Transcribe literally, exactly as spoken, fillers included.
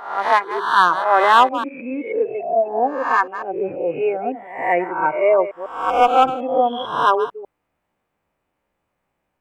Ah, olha, algo difícil, assim, com um longo caminho a percorrer antes de sair do papel, a proposta de plano de saúde